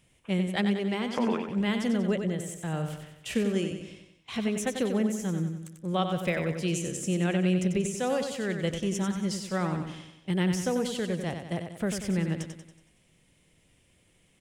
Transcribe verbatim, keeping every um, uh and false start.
And I mean, imagine, totally. imagine the witness of truly having such a winsome love affair with Jesus, you know what I mean? To be so assured that he's on his throne, and I'm so assured of that, that first commandment.